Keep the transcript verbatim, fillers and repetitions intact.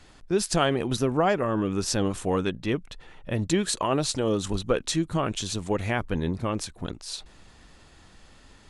This time it was the right arm of the semaphore that dipped, and Duke's honest nose was but too conscious of what happened in consequence.